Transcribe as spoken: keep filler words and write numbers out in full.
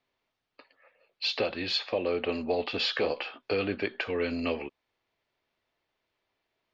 Studies followed on Walter Scott, early Victorian novelist.